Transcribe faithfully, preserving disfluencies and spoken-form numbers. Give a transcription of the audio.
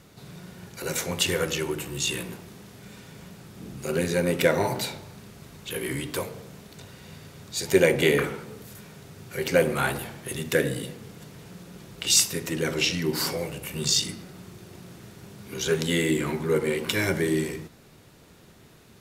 à la frontière algéro-tunisienne. Dans les années quarante, j'avais huit ans, c'était la guerre avec l'Allemagne et l'Italie qui s'était élargie au front de Tunisie. Nos alliés anglo-américains avaient